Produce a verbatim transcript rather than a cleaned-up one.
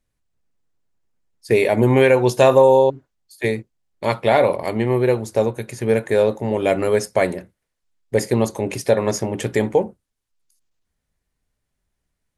Sí, a mí me hubiera gustado, sí, ah, claro, a mí me hubiera gustado que aquí se hubiera quedado como la Nueva España. ¿Ves que nos conquistaron hace mucho tiempo?